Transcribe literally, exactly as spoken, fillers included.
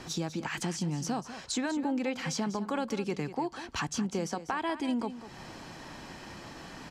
기압이 낮아지면서 주변 공기를 다시 한번 끌어들이게 되고 받침대에서 빨아들인 것